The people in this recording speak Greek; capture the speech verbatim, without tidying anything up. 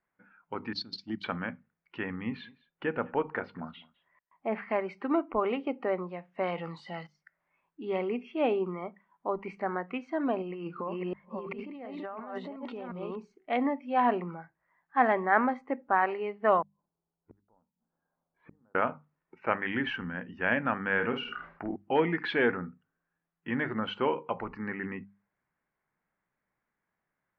ότι σας λείψαμε και εμείς και τα podcast μας. Ευχαριστούμε πολύ για το ενδιαφέρον σας. Η αλήθεια είναι ότι σταματήσαμε λίγο γιατί χρειαζόμαστε και εμείς ένα διάλειμμα, αλλά να είμαστε πάλι εδώ. Σήμερα θα μιλήσουμε για ένα μέρος που όλοι ξέρουν. Είναι γνωστό από την ελληνική